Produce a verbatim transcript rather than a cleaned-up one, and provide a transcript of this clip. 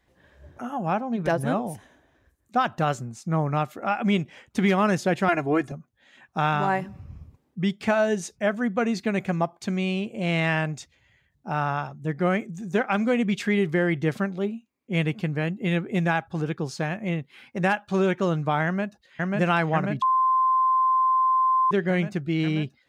Oh, I don't even dozens? know. Not dozens. No, not for, I mean, to be honest, I try and avoid them. Um, Why? Because everybody's going to come up to me and uh, they're going, they're, I'm going to be treated very differently in a convent, in, a, in that political sense, in, in that political environment than I want to be. They're going to be